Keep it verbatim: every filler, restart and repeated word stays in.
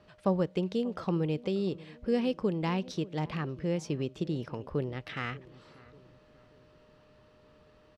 Forward Thinking Community เพื่อให้คุณได้คิดและทำเพื่อชีวิตที่ดีของคุณนะคะ